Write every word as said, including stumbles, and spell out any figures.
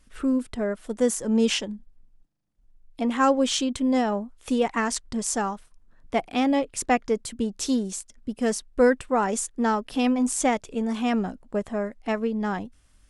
proved her for this omission. And how was she to know, Thea asked herself, that Anna expected to be teased because Bert Rice now came and sat in the hammock with her every night?